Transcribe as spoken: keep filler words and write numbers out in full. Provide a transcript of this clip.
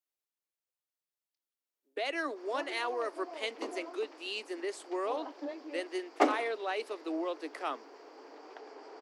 Better one hour of repentance and good deeds in this world than the entire life of the world to come.